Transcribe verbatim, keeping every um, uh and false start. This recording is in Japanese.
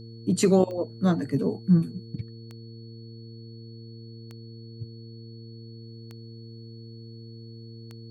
いちごなんだけど、うん。